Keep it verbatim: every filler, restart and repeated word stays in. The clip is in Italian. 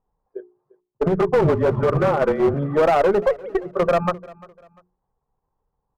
Mi propongo di aggiornare e migliorare le tecniche di programmazione